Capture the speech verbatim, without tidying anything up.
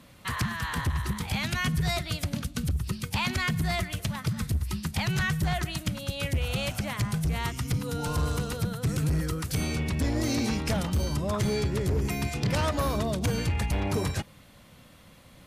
ẹ má torí mi ẹ má torí wa ẹ má torí mi rèé jàjà kú o. èrè òdì bí kàmọ̀wé kàmọ̀wé kò.